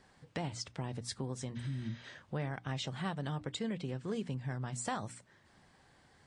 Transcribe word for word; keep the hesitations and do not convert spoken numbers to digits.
best private schools in mm-hmm. where I shall have an opportunity of leaving her myself.